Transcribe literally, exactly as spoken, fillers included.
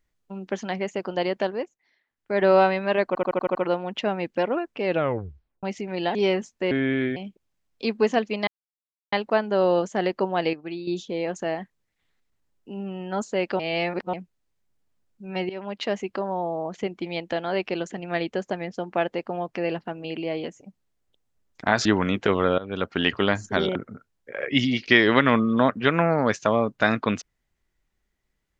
un personaje secundario tal vez, pero a mí me recordó, recordó mucho a mi perro, que era muy similar. Y este, y pues al final cuando sale como alebrije, o sea, mm, no sé, como que me me dio mucho así como sentimiento, ¿no? De que los animalitos también son parte como que de la familia y así. Ah, sí, bonito, ¿verdad? De la película. Sí, Al- y que, bueno, no, yo no estaba tan consciente